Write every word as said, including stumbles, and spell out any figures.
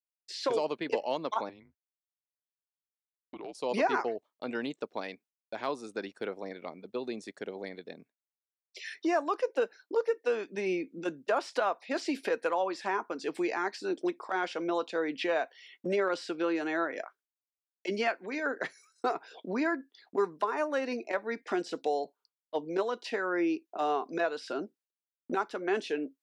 So all the people on the plane, but also all the yeah. people underneath the plane, the houses that he could have landed on, the buildings he could have landed in. Yeah, look at the look at the the the dust up hissy fit that always happens if we accidentally crash a military jet near a civilian area, and yet we're we're we're violating every principle of military uh, medicine, not to mention